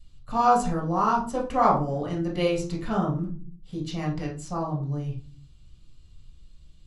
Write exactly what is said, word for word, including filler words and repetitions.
"Cause her lots of trouble in the days to come," he chanted solemnly.